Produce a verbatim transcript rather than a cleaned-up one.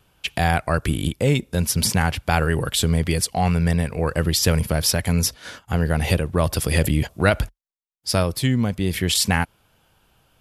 at R P E eight, then some snatch battery work. So maybe it's on the minute or every seventy-five seconds, um, you're going to hit a relatively heavy rep. Silo two might be if you're snatch